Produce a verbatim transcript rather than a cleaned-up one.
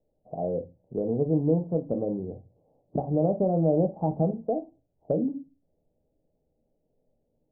ساعات، يعني لازم نوصل تمانية. فاحنا مثلا هنصحى خمسة، حلو،